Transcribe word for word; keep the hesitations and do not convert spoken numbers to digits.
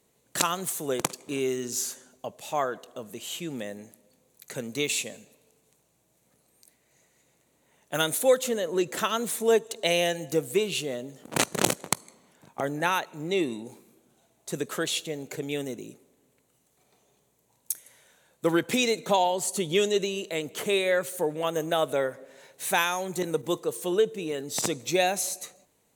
Conflict is a part of the human condition. And unfortunately, conflict and division are not new to the Christian community. The repeated calls to unity and care for one another found in the book of Philippians suggest